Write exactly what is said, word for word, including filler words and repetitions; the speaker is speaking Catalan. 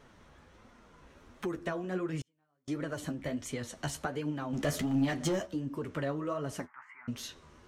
Porteu-ne l'original al llibre de sentències, espader un un testimoniatge i incorporeu-lo a les actuacions.